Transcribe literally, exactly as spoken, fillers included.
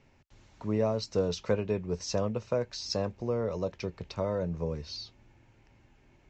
Giusta is credited with sound effects, sampler, electric guitar, and voice.